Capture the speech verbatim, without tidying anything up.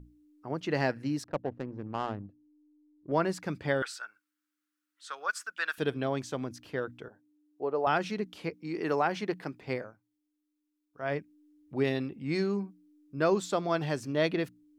I want you to have these couple things in mind. One is comparison. So what's the benefit of knowing someone's character? Well, it allows you to it allows you to compare, right? When you know someone has negative